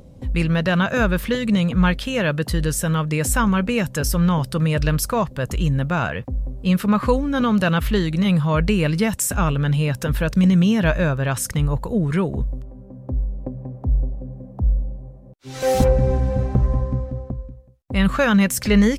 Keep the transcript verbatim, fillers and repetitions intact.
vill med denna överflygning markera betydelsen av det samarbete som NATO-medlemskapet innebär. Informationen om denna flygning har delgetts allmänheten för att minimera överraskning och oro. En skönhetsklinik